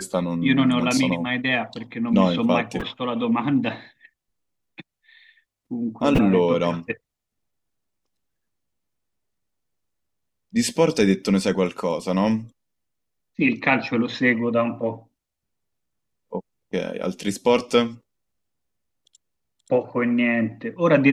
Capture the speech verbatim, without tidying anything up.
questa non, Io non ne ho non la sono... minima idea perché non mi No, sono mai infatti. posto la domanda. Comunque, vai, tocca a Allora, te. di sport hai detto ne sai qualcosa, no? Sì, il calcio lo seguo da un po', Ok, altri sport? poco e niente. Ora di